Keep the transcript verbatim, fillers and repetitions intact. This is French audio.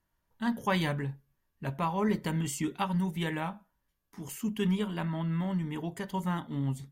Incroyable ! La parole est à Monsieur Arnaud Viala, pour soutenir l'amendement numéro quatre-vingt-onze.